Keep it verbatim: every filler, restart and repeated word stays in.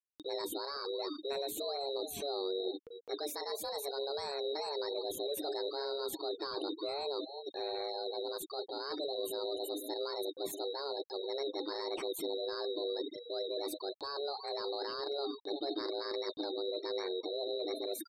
della sua anima, delle sue emozioni. E questa canzone secondo me è emblema di questo disco che ancora non ho ascoltato appieno, eh, ho dato un ascolto rapido, mi sono voluto soffermare su questo brano perché ovviamente fare la recensione di un album vuol dire ascoltarlo, elaborarlo e poi parlarne approfonditamente. Io quindi preferisco